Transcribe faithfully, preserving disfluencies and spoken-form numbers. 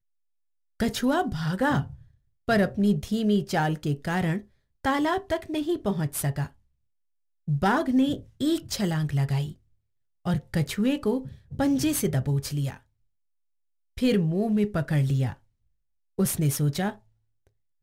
कछुआ भागा, पर अपनी धीमी चाल के कारण तालाब तक नहीं पहुंच सका। बाघ ने एक छलांग लगाई और कछुए को पंजे से दबोच लिया, फिर मुंह में पकड़ लिया। उसने सोचा,